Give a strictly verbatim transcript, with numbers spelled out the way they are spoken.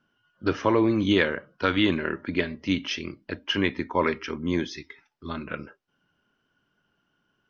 The following year Tavener began teaching at Trinity College of Music, London.